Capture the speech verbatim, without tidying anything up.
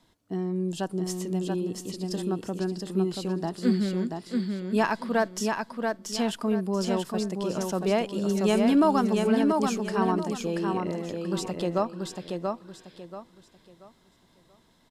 żadnym wstydem, żadnym wstydem. Jeśli ktoś ma problem, to powinien się udać. Ja akurat, ja akurat ciężko mi było zaufać takiej osobie i ja nie mogłam w ogóle, nie szukałam kogoś takiego.